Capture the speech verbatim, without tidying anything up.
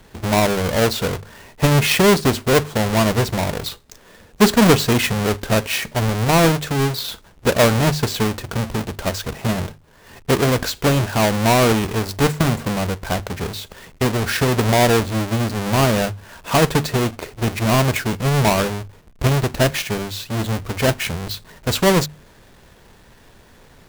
modeler also, and he shows this workflow in one of his models. This conversation will touch on the modeling tools that are necessary to complete the task at hand. It will explain how Mari is different from other packages. It will show the models you use in Maya how to take the geometry in Mari, paint the textures using projections, as well as